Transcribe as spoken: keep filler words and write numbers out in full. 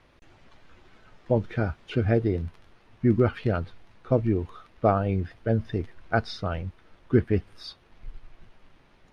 Fodca, trefhedyn, bywgraffiad, cofiwch, baedd, benthyg, atsain, Griffiths.